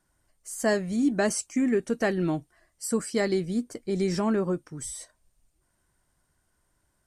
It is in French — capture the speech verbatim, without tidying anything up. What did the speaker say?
Sa vie bascule totalement, Sofia l'évite et les gens le repoussent.